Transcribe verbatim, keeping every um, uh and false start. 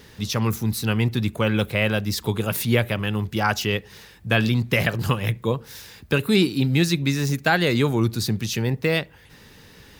diciamo il funzionamento di quello che è la discografia, che a me non piace dall'interno, ecco. Per cui in Music Business Italia io ho voluto semplicemente